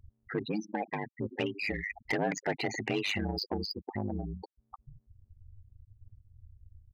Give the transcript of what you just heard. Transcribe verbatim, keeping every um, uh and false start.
Produced by Arthur Baker. Dylan's participation was also prominent.